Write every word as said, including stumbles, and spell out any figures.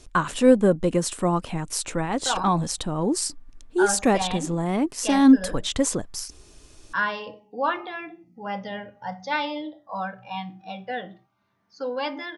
After the biggest frog had stretched on his toes, he stretched his legs and twitched his lips. I wondered whether a child or an adult. So whether